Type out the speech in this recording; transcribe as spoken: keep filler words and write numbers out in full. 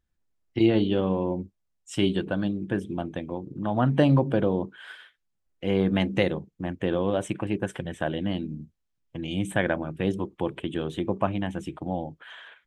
Sí, ahí yo, sí, yo también pues mantengo, no mantengo, pero eh, me entero, me entero así cositas que me salen en, en Instagram o en Facebook, porque yo sigo páginas así como